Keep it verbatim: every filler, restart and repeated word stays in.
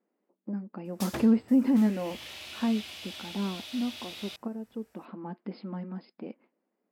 なんかヨガ教室みたいなの入ってから、なんかそこからちょっとハマってしまいまして、